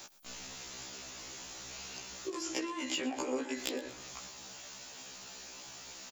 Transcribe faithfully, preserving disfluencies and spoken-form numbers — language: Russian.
Быстрее, чем кролики.